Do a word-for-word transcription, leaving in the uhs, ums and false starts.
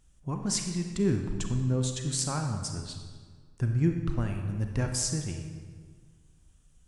What was he to do between those two silences, the mute plain and the deaf city?